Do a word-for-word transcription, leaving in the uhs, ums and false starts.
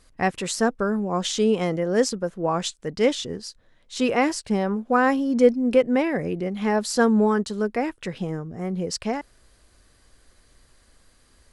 After supper, while she and Elizabeth washed the dishes, she asked him why he didn't get married and have someone to look after him and his cat.